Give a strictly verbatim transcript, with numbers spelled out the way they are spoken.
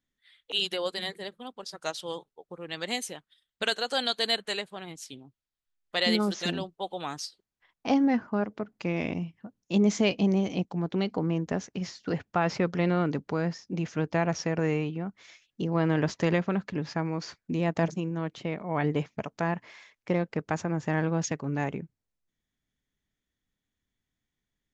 y debo tener el teléfono por si acaso ocurre una emergencia. Pero trato de no tener teléfonos encima para No, disfrutarlo sí. un poco más. Es mejor porque en ese, en e- eh, como tú me comentas, es tu espacio pleno donde puedes disfrutar hacer de ello. Y bueno, los teléfonos que lo usamos día, tarde y noche o al despertar, creo que pasan a ser algo secundario.